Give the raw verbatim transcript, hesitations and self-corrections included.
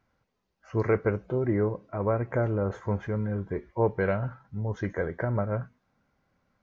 Su repertorio abarca las funciones de ópera, música de cámara.